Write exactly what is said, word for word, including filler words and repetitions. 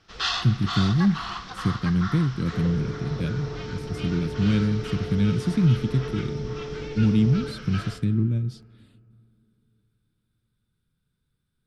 Complicado, ciertamente, yo también me lo he planteado. Nuestras células mueren, se regeneran. ¿Eso significa que morimos con esas células?